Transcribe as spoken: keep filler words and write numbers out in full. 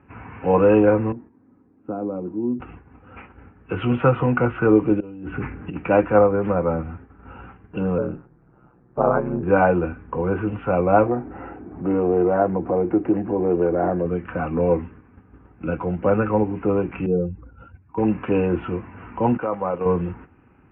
orégano, sal al gusto. Es un sazón casero que yo hice y cáscara de naranja eh, para guillarla con esa ensalada de verano, para este tiempo de verano, de calor. La acompaña con lo que ustedes quieran, con queso, con camarones.